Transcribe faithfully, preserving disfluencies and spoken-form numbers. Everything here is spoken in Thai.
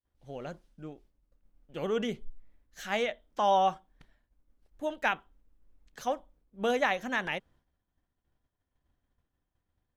โหแล้วดูโจดูดิใครต่อพ่วงกับเขาเบอร์ใหญ่ขนาดไหน